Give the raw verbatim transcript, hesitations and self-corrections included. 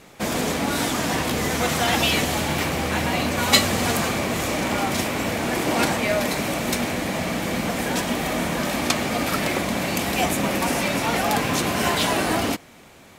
What's that mean? I think